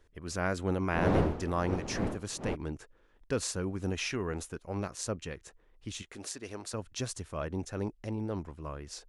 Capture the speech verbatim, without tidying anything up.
It was as when a man, in denying the truth of a statement, does so with an assurance that on that subject he should consider himself justified in telling any number of lies.